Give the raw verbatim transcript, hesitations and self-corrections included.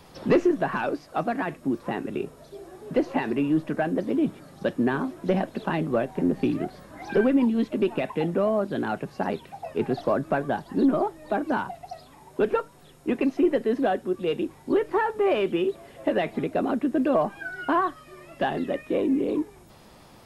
This is the house of a Rajput family. This family used to run the village, but now they have to find work in the fields. The women used to be kept indoors and out of sight. It was called parda. You know, parda. But look, you can see that this Rajput lady, with her baby, has actually come out to the door. Ah, times are changing.